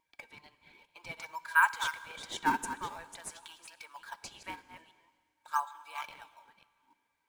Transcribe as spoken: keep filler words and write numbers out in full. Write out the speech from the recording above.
gewinnen, in der demokratisch gewählte Staatsoberhäupter sich gegen die Demokratie wenden, brauchen wir Erinnerungen.